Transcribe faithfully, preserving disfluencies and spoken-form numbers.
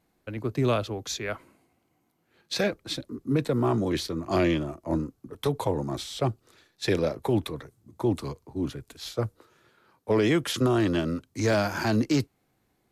niin kuin tilaisuuksia? Se, se, mitä mä muistan aina, on Tukholmassa, siellä kulttuuri, kulttuurihusetissa, oli yksi nainen ja hän it,